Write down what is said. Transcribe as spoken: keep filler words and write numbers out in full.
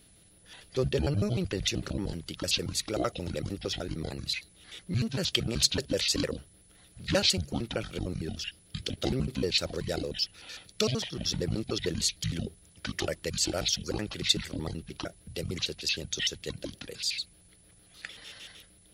donde la nueva intención romántica se mezclaba con elementos alemanes, mientras que en este tercero ya se encuentran reunidos, totalmente desarrollados, todos los elementos del estilo que caracterizará su gran crisis romántica de mil setecientos setenta y tres.